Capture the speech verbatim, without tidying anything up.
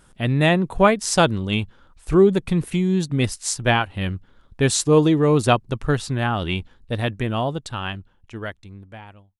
And then, quite suddenly, through the confused mists about him, there slowly rose up the personality that had been all the time directing the battle.